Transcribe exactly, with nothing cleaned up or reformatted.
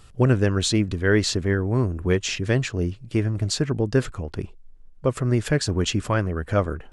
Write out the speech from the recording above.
One of them received a very severe wound, which eventually gave him considerable difficulty, but from the effects of which he finally recovered.